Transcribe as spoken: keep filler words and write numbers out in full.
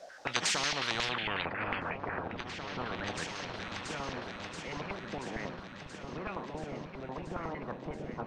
The charm of the old world. The charm of the old world. So, in his opinion, we don't know when we go into